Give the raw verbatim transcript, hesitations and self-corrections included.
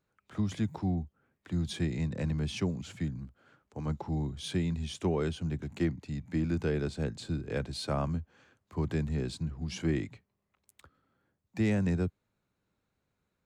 pludselig kunne blive til en animationsfilm, hvor man kunne se en historie, som ligger gemt i et billede, der ellers altid er det samme på den her sådan husvæg. Det er netop